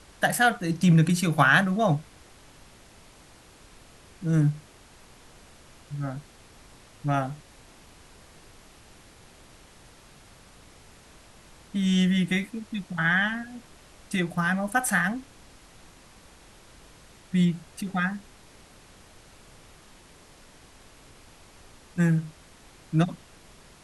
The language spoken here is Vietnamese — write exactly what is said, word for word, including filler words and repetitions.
Tại sao lại tìm được cái chìa khóa đúng không? Ừ. Vâng. Vâng. Thì vì cái, cái chìa khóa chìa khóa nó phát sáng. Vì chìa khóa. Ừ. nó